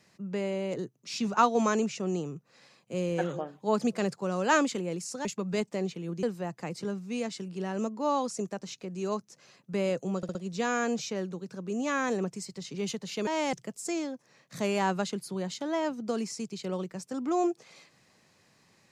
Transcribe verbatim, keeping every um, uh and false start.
בשבעה רומנים שונים. נכון. רואות מכאן את כל העולם של יעל ישראל, יש בבטן של יהודית והקיץ של אביה, של גילה אלמגור, סמטת השקדיות באומריג'אן של דורית רביניאן, למטיס יש את השם את קציר, חיי האהבה של צוריה שלו, דולי סיטי של אורלי קסטלבלום.